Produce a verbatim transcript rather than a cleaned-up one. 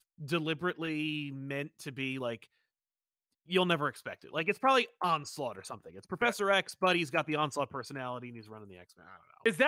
deliberately meant to be like, you'll never expect it. Like, it's probably Onslaught or something. It's Professor X, but he's got the Onslaught personality and he's running the X-Men. I don't know. Is that